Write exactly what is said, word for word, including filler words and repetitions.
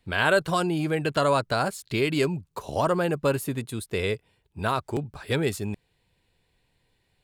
Marathon event తర్వాత stadium ఘోరమైన పరిస్థితి చూస్తే నాకు భయమేసింది.